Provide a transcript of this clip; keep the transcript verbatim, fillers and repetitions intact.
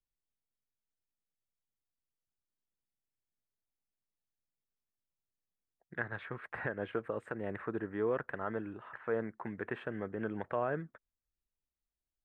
انا شفت انا شفت اصلا يعني فود ريفيور كان عامل حرفيا كومبيتيشن ما بين المطاعم.